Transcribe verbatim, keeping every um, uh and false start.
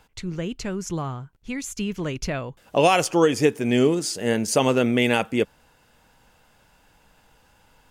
to Lehto's Law. Here's Steve Lehto. A lot of stories hit the news, and some of them may not be